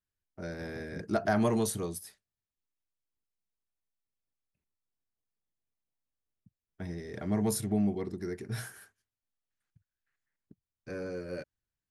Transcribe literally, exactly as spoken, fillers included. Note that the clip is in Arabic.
آه لا، اعمار مصر قصدي. آه، اعمار مصر بوم برضو كده كده.